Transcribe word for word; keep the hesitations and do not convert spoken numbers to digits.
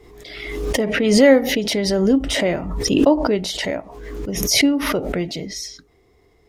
The preserve features a loop trail, the Oak Ridge Trail, with two footbridges.